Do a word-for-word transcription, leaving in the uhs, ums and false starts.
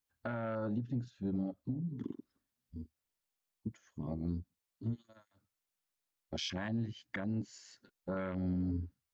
Äh, Lieblingsfilme. Uh, gute Frage. Hm, Wahrscheinlich ganz ähm,